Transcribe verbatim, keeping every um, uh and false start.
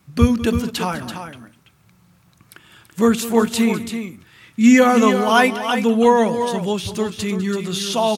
boot of the tyrant. Verse fourteen, ye are the light of the world. So verse thirteen, you're the salt